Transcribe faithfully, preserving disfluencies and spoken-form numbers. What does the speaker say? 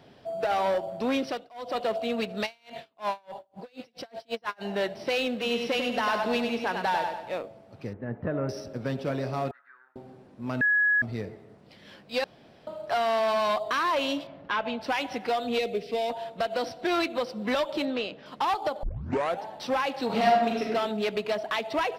uh, doing so, all sorts of things with men, or going to churches and uh, saying this, saying that, doing this and that. Yeah. Okay, then tell us eventually how did you manage to come here? Yeah, uh, I have been trying to come here before, but the spirit was blocking me. All the what? Tried to help me to come here because I tried